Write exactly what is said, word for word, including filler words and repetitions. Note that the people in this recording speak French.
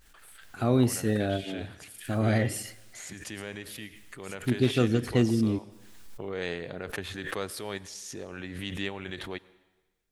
Ah oui, On a c'est euh, pêché. ah ouais, Oui, c'est c'était magnifique. On a c'est quelque pêché chose de les très unique. poissons. Ouais, on a pêché les poissons et c'est- on les vidait, on les nettoyait.